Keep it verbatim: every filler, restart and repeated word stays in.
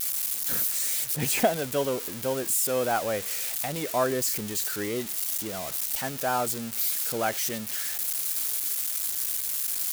They're trying to build a, build it so that way any artist can just create, you know, a ten thousand collection